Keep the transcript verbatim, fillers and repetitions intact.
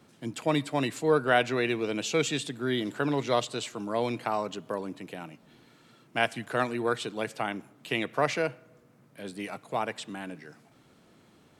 In twenty twenty-four, graduated with an associate's degree in criminal justice from Rowan College at Burlington County. Matthew currently works at Lifetime King of Prussia as the aquatics manager.